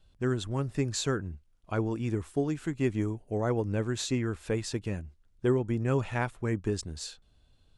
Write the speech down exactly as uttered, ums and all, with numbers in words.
There is one thing certain, I will either fully forgive you or I will never see your face again. There will be no halfway business.